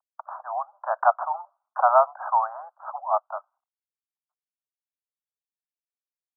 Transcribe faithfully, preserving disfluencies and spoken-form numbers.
der Gattung Taranthoe zuordnen.